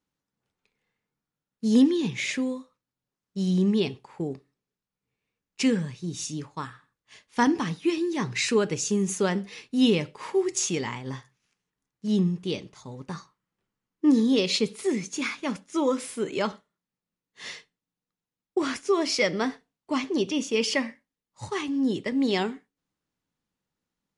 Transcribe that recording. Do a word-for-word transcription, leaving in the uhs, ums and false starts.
一面说，一面哭。这一席话，反把鸳鸯说的心酸也哭起来了。因点头道：“你也是自家要作死哟。我做什么管你这些事儿，坏你的名儿。”